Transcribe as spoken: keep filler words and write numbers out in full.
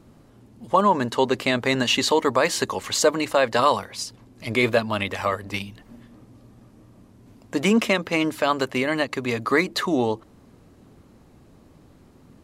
One woman told the campaign that she sold her bicycle for seventy-five dollars and gave that money to Howard Dean. The Dean campaign found that the internet could be a great tool